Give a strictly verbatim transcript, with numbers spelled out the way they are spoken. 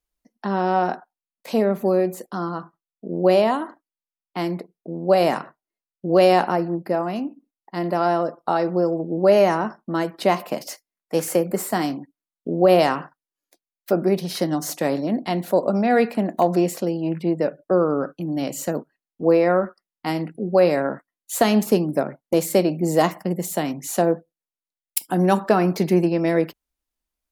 uh, pair of words are where and where. Where are you going? And I'll, I will wear my jacket. They said the same, wear, for British and Australian. And for American, obviously, you do the er in there. So wear and wear. Same thing, though. They said exactly the same. So I'm not going to do the American.